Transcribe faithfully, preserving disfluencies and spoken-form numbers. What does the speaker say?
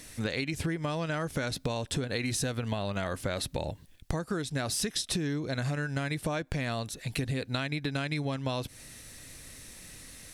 the eighty-three mile an hour fastball to an eighty-seven mile an hour fastball. Parker is now six foot two and one hundred ninety-five pounds and can hit ninety to ninety-one miles